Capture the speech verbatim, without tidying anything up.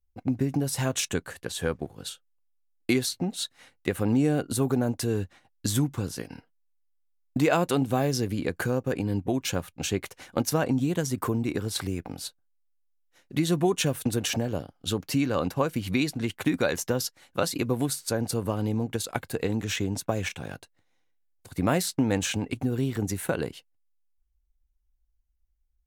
bilden das Herzstück des Hörbuches. Erstens der von mir sogenannte Supersinn. Die Art und Weise, wie Ihr Körper Ihnen Botschaften schickt, und zwar in jeder Sekunde Ihres Lebens. Diese Botschaften sind schneller, subtiler und häufig wesentlich klüger als das, was Ihr Bewusstsein zur Wahrnehmung des aktuellen Geschehens beisteuert. Doch die meisten Menschen ignorieren sie völlig.